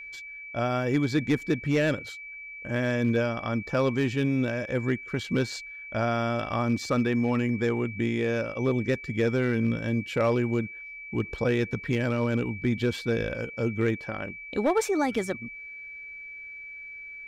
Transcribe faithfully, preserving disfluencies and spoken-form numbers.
Uh, he was a gifted pianist. And uh, on television, uh, every Christmas, uh, on Sunday morning, there would be a, a little get-together, and, and Charlie would, would play at the piano, and it would be just a, a great time. What was he like as a